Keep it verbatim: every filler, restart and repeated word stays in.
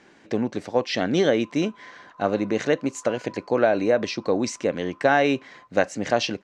עיתונות לפחות שאני ראיתי, אבל היא בהחלט מצטרפת לכל העלייה בשוק הוויסקי האמריקאי, והצמיחה של